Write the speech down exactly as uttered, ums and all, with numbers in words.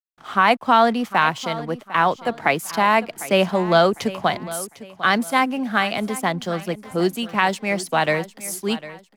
High quality fashion high quality without fashion, the price tag. The price say hello tag, to Quince. Hello to Quince. I'm snagging high-end essentials like cozy cashmere sweaters, sleek